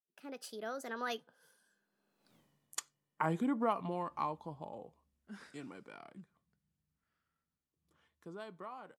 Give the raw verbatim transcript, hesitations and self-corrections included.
kind of Cheetos, and I'm like, I could have brought more alcohol in my bag. Because I brought